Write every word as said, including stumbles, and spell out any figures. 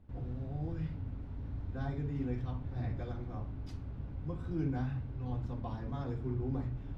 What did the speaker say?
โอ้ยได้ก็ดีเลยครับแหมกำลังแบบเมื่อคืนนะนอนสบายมากเลยคุณรู้ไหม